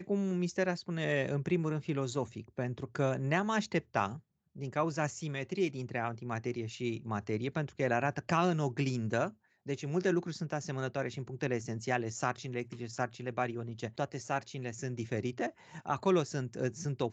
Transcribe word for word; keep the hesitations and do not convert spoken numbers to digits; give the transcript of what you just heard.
cum Misterea spune, în primul rând, filozofic, pentru că ne-am aștepta, din cauza simetriei dintre antimaterie și materie, pentru că el arată ca în oglindă, deci multe lucruri sunt asemănătoare și în punctele esențiale, sarcinile electrice, sarcinile barionice, toate sarcinile sunt diferite, acolo sunt, sunt o